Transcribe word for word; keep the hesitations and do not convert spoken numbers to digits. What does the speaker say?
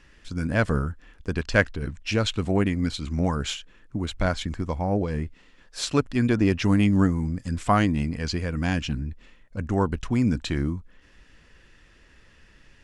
than ever, the detective, just avoiding Missus Morse, who was passing through the hallway, slipped into the adjoining room and finding, as he had imagined, a door between the two,